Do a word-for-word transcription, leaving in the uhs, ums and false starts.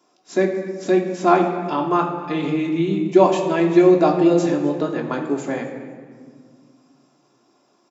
Syed Ahmad Al Hadi, George Nigel Douglas Hamilton and Michael Fam.